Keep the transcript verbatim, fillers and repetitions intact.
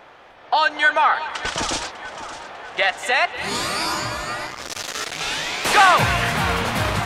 On your mark. Get set. Go!